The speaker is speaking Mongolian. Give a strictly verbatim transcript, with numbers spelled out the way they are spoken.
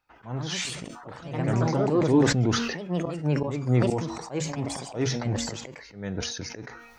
Манай зөөрсөн дүрслэг нэг нэг нэг хоёр шимэн дүрслэг. Шимэн дүрслэг.